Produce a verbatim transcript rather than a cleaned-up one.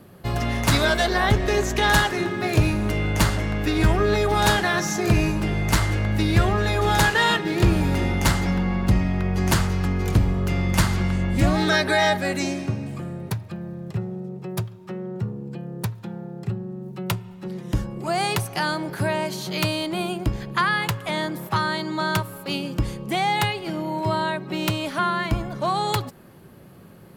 You are the light that's guiding me, the only one I see, the only one I need. You're my gravity. Waves come crashing in, I can't find my feet. There you are behind. Hold